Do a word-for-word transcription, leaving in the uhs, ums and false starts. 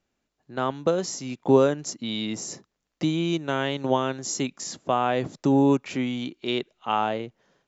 number sequence is T nine one six five two three eight I